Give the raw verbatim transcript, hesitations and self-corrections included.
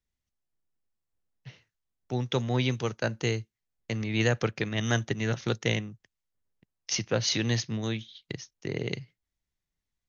punto muy importante en mi vida porque me han mantenido a flote en situaciones muy, este,